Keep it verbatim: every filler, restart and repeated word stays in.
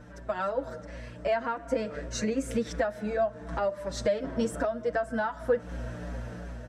braucht. Er hatte schließlich dafür auch Verständnis, konnte das nachvollziehen.